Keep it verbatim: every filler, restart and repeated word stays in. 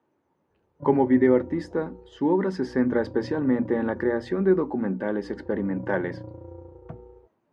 Como videoartista, su obra se centra especialmente en la creación de documentales experimentales.